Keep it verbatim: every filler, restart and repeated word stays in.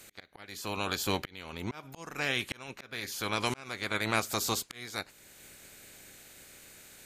quali sono le sue opinioni, ma vorrei che non cadesse una domanda che era rimasta sospesa